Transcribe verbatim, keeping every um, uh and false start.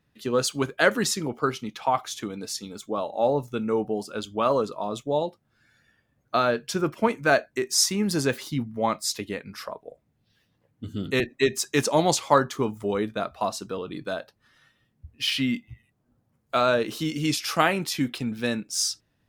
ridiculous with every single person he talks to in this scene as well, all of the nobles as well as Oswald, uh, to the point that it seems as if he wants to get in trouble. Mm-hmm. It, it's it's almost hard to avoid that possibility that she uh, he he's trying to convince